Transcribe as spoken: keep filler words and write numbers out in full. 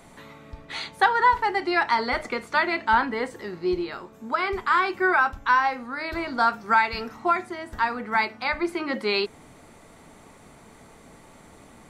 So without further ado, uh, let's get started on this video. When I grew up, I really loved riding horses. I would ride every single day.